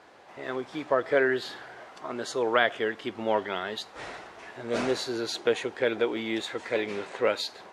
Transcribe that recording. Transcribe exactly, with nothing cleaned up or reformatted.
And we keep our cutters on this little rack here to keep them organized. And then this is a special cutter that we use for cutting the thrust